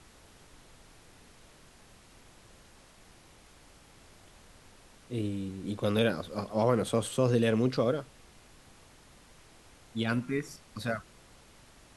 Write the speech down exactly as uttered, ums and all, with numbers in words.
Y, y cuando era, o, o bueno, ¿sos, sos de leer mucho ahora? Y antes, o sea,